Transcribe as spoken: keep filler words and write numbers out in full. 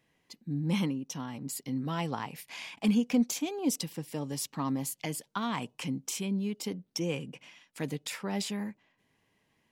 many times in my life, and he continues to fulfill this promise as I continue to dig for the treasure